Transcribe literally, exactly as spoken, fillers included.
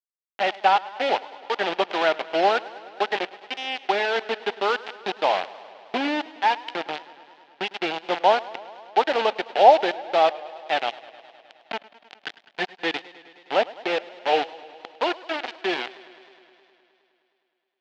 And dot four. We're going to look around the board. We're going to see where the divergences are. Who's actually leading the market? We're going to look at all this stuff and uh, this video. Let's get rolling. First thing to do